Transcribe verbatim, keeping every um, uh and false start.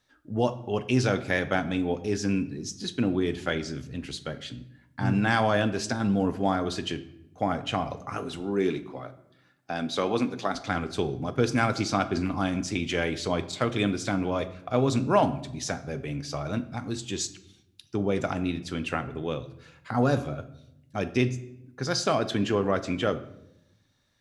what what is okay about me, what isn't. It's just been a weird phase of introspection. And now I understand more of why I was such a quiet child. I was really quiet. Um, so I wasn't the class clown at all. My personality type is an I N T J, so I totally understand why I wasn't wrong to be sat there being silent. That was just the way that I needed to interact with the world. However, I did, because I started to enjoy writing Joe.